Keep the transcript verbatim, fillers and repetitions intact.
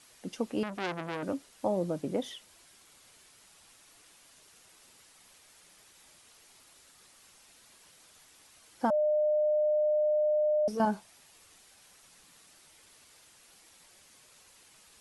Çok iyi diyebiliyorum. O olabilir. Tamam. Güzel.